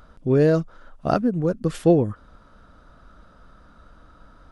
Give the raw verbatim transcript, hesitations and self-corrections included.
Well, I've been wet before.